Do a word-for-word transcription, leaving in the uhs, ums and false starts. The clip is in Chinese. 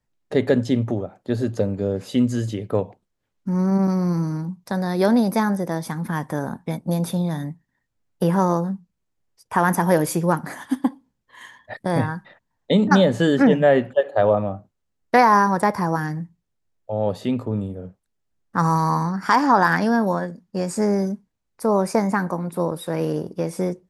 可以更进步啊，就是整个薪资结构。嗯，真的有你这样子的想法的人，年轻人，以后台湾才会有希望。对啊，诶，你也那是现嗯，在在台湾吗？对啊，我在台湾。哦，辛苦你了。哦，还好啦，因为我也是做线上工作，所以也是